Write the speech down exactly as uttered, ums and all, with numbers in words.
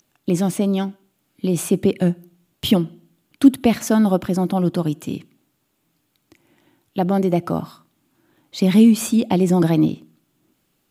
les enseignants, les C P E, pions, toute personne représentant l'autorité. La bande est d'accord. J'ai réussi à les engrainer.